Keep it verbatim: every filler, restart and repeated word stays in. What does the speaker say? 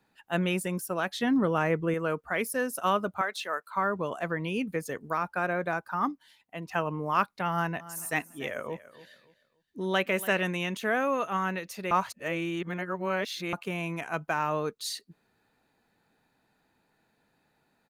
Amazing selection, reliably low prices, all the parts your car will ever need. Visit rock auto dot com and tell them Locked On sent you. Like I said in the intro, on today, a Vinegar Woods talking about